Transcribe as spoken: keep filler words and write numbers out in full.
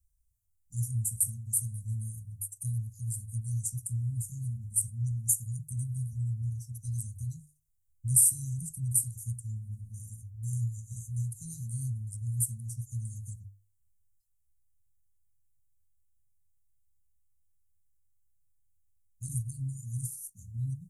اه في المسلسلات مثلا الياباني لما بتتكلم عن حاجة زي كده شفت إن هما فعلا ما بيصدقوش، واستغربت جدا أول مرة أشوف حاجة زي كده. بس عرفت إن دي ثقافتهم، وبقى بقت حاجة عادية بالنسبة لي مثلا إن أنا أشوف حاجة زي كده. عارف بقى، عارف ألمانيا؟